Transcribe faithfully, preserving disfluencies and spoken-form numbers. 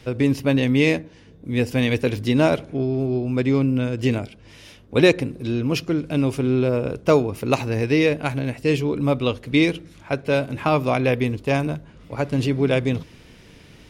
بين ثمانمائة إلى ثمانمائة ألف دينار ومليون دينار. ولكن المشكل أنه في التو في اللحظة هذه احنا نحتاجوا المبلغ كبير حتى نحافظوا على اللاعبين بتاعنا وحتى نجيبوا لاعبين.